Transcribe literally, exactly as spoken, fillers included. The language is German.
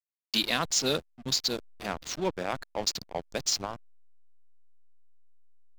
Die Erze musste per Fuhrwerk aus dem Raum Wetzlar